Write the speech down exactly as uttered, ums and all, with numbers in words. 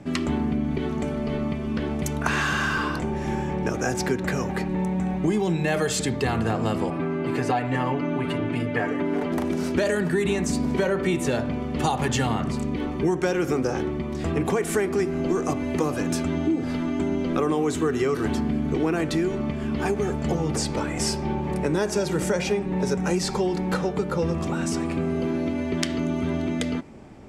Ah, no, that's good Coke. We will never stoop down to that level because I know we can be better. Better ingredients, better pizza, Papa John's. We're better than that. And quite frankly, we're above it. Ooh. I don't always wear deodorant, but when I do, I wear Old Spice. And that's as refreshing as an ice-cold Coca-Cola Classic.